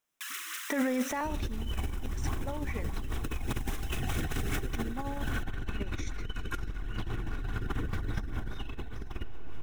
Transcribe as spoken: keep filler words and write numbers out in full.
The resulting explosion demolished